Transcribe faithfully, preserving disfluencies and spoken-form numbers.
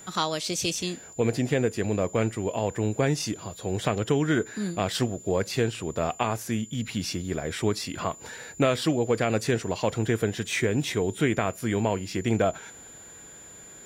好，我是谢欣。我们今天的节目呢，关注澳中关系哈。从上个周日，嗯啊，十五国签署的 R C E P 协议来说起哈。那十五个国家呢签署了号称这份是全球最大自由贸易协定的